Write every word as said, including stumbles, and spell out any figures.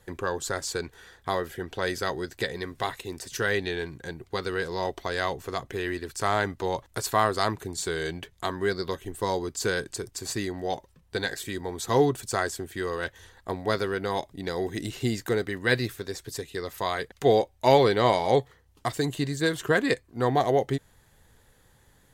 process and how everything plays out with getting him back into training and, and whether it'll all play out for that period of time. But as far as I'm concerned, I'm really looking forward to, to, to seeing what the next few months hold for Tyson Fury and whether or not, you know, he, he's going to be ready for this particular fight. But all in all, I think he deserves credit, no matter what people...